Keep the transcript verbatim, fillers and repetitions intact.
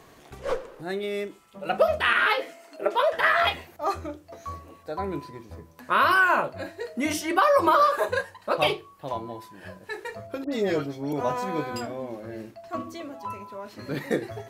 사장님. 나 뻥따이! 나 뻥따이! 짜장면 두 개 주세요. 아! 니 씨발로마? 오케이! 밥 안 먹었습니다. 현지인이어가지고 맛집이거든요. 네. 현지인 맛집 되게 좋아하시네. 네.